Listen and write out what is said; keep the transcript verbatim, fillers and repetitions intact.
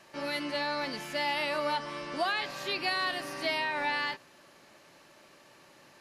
Window and you say, well, what's she gotta stare at?